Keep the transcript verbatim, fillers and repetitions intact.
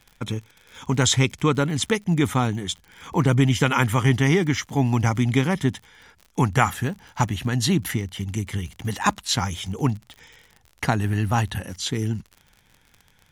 hatte und dass Hektor dann ins Becken gefallen ist. Und da bin ich dann einfach hinterhergesprungen und habe ihn gerettet. Und dafür habe ich mein Seepferdchen gekriegt, mit Abzeichen und... Kalle will weitererzählen.